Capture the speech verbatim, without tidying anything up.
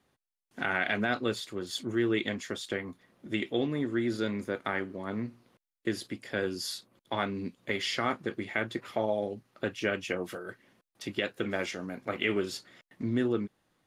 Uh, and that list was really interesting. The only reason that I won is because on a shot that we had to call a judge over to get the measurement, like it was millimeters